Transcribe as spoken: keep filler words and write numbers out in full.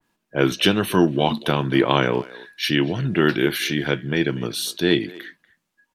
As Jennifer walked down the aisle, she wondered if she had made a mistake.